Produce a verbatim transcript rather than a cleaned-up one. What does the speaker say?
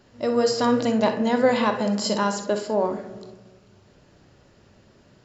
It was something that never happened to us before.